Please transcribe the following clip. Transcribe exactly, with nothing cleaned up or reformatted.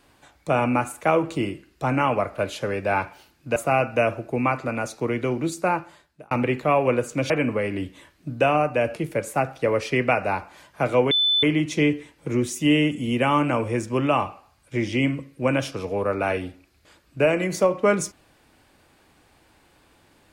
په مسکو کې پناه ورکړل شوې ده. د سات د حکومت له نسکورېدو وروسته د امریکا ولسمشر ویلي دا د ښه فرصت یوه شیبه ده. هغه ویلي چې روسیې، ایران او حزب الله رژیم ونه شو ژغورلی. د نیو ساوث ویلز